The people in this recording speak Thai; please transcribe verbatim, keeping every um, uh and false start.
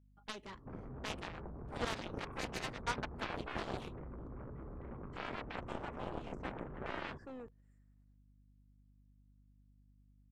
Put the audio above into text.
ไปกับไปกับเพื่อนหรือเพื่อนก็น่าจะต้องแบบจบที่ปีคือ